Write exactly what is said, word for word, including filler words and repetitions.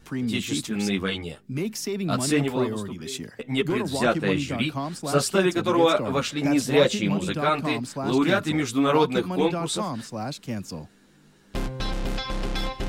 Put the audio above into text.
Отечественной войне. Оценивал непредвзятое жюри, в составе которого вошли незрячие музыканты, лауреаты международных конкурсов.